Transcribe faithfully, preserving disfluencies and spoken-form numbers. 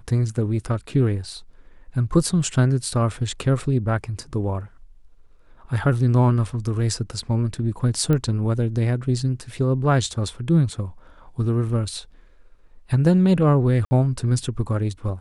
things that we thought curious, and put some stranded starfish carefully back into the water. I hardly know enough of the race at this moment to be quite certain whether they had reason to feel obliged to us for doing so, or the reverse, and then made our way home to Mister Bukhari's dwelling.